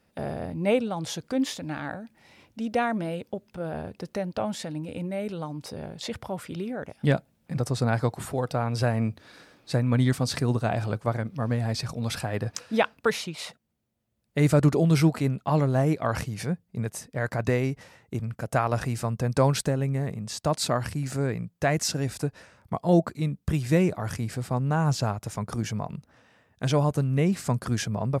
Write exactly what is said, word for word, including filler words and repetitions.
uh, Nederlandse kunstenaar die daarmee op uh, de tentoonstellingen in Nederland uh, zich profileerde. Ja, en dat was dan eigenlijk ook voortaan zijn, zijn manier van schilderen eigenlijk, waar, waarmee hij zich onderscheidde. Ja, precies. Eva doet onderzoek in allerlei archieven, in het R K D, in catalogie van tentoonstellingen, in stadsarchieven, in tijdschriften, maar ook in privéarchieven van nazaten van Kruseman. En zo had een neef van Kruseman